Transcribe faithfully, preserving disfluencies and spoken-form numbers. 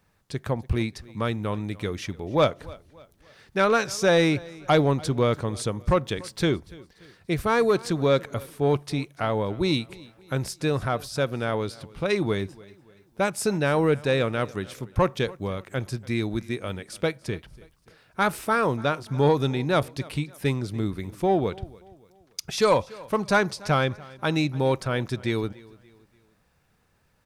to complete my non-negotiable work. Now let's say I want to work on some projects too. If I were to work a forty hour week and still have seven hours to play with, that's an hour a day on average for project work and to deal with the unexpected. I've found that's more than enough to keep things moving forward. Sure, from time to time I need more time to deal with